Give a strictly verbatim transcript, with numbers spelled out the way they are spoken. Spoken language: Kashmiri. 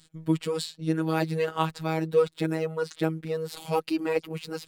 بہٕ چھُس یِنہٕ واجنہِ آتھوارِ دۄہ چنئی منٛز چیمپئنز ہاکی میچ وٕچھنَس